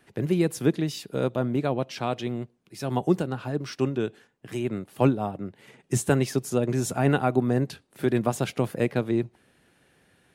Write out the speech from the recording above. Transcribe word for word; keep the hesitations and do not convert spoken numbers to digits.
Wenn wir jetzt wirklich äh, beim Megawatt-Charging, ich sag mal, unter einer halben Stunde reden, vollladen, ist dann nicht sozusagen dieses eine Argument für den Wasserstoff-L K W